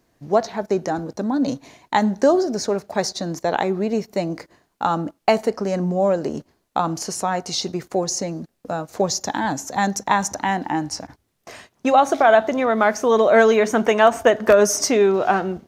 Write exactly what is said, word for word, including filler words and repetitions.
what have they done with the money? And those are the sort of questions that I really think um, ethically and morally um, society should be forcing, uh, forced to ask, and asked and answer. You also brought up in your remarks a little earlier something else that goes to um,